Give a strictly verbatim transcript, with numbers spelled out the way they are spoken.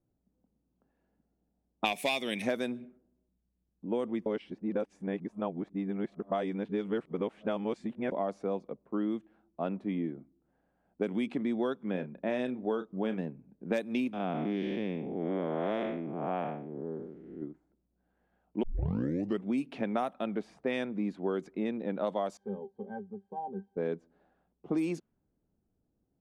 Our Father in heaven, Lord, we need us snake is not with needing to supply in this day, but of now most seeking ourselves approved unto you, that we can be workmen and work women that need. Lord, but we cannot understand these words in and of ourselves. So as the psalmist says, please